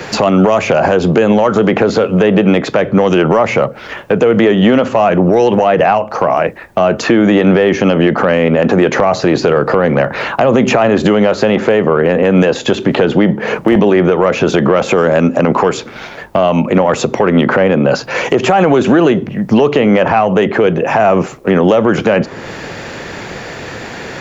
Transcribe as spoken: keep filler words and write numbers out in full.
on Russia has been largely because they didn't expect, nor did Russia, that there would be a unified worldwide outcry uh, to the invasion of Ukraine and to the atrocities that are occurring there. I don't think China is doing us any favor in, in this, just because we we believe that Russia is aggressor, and and of course, um, you know, are supporting Ukraine in this. If China was really looking at how they could have, you know, leverage the United